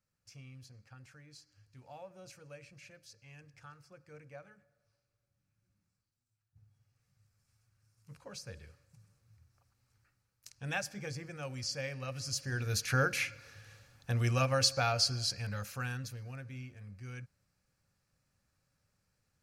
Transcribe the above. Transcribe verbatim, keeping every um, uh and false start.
teams and countries. Do all of those relationships and conflict go together? Of course they do. And that's because even though we say love is the spirit of this church, and we love our spouses and our friends, we want to be in good